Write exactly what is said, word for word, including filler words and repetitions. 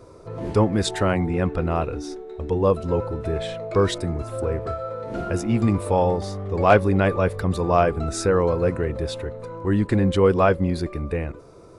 Don't miss trying the empanadas, a beloved local dish, bursting with flavor. As evening falls, the lively nightlife comes alive in the Cerro Alegre district, where you can enjoy live music and dance.